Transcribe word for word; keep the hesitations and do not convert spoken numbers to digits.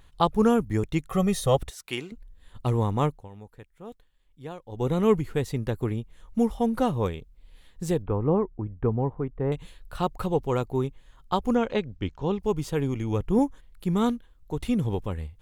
আপোনাৰ ব্যতিক্ৰমী soft skill আৰু আমাৰ কৰ্মক্ষেত্ৰত ইয়াৰ অৱদানৰ বিষয়ে চিন্তা কৰি মোৰ শংকা হয় যে দলৰ উদ্যমৰ সৈতে খাপ খাব পৰাকৈ আপোনাৰ এক বিকল্প বিচাৰি উলিওৱাটো কিমান কঠিন হ'ব পাৰে।